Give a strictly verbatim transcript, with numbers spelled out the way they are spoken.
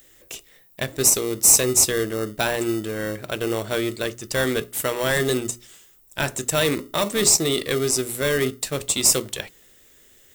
episodes censored or banned, or I don't know how you'd like to term it, from Ireland at the time. Obviously it was a very touchy subject.